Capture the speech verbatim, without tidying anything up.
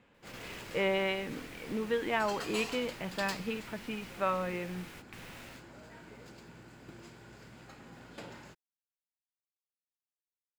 Øh, nu ved jeg jo ikke altså helt præcis, hvor... Øh,